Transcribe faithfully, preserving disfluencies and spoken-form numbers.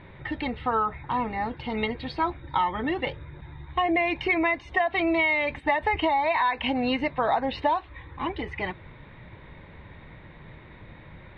cooking for, I don't know, ten minutes or so, I'll remove it. I made too much stuffing mix. That's okay. I can use it for other stuff. I'm just going to